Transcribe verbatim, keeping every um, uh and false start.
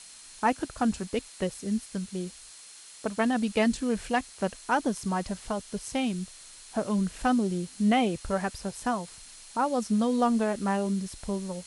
I could contradict this instantly, but when I began to reflect that others might have felt the same, her own family, nay, perhaps herself, I was no longer at my own disposal.